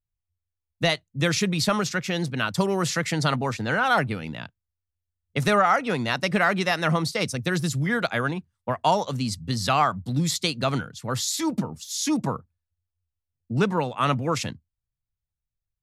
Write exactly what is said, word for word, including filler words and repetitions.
that there should be some restrictions, but not total restrictions on abortion. They're not arguing that. If they were arguing that, they could argue that in their home states. Like there's this weird irony where all of these bizarre blue state governors who are super, super liberal on abortion